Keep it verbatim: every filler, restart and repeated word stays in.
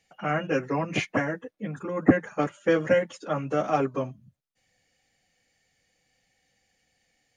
and Ronstadt included her favorites on the album.